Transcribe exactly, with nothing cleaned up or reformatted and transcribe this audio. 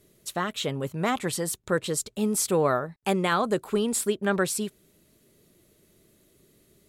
satisfaction with mattresses purchased in-store. And now the Queen Sleep Number C